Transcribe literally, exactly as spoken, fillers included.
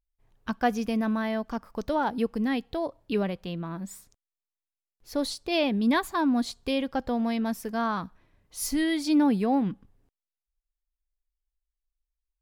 赤字で名前を書くことは良くないと言われています。そして皆さんも知っているかと思いますが、数字のよん。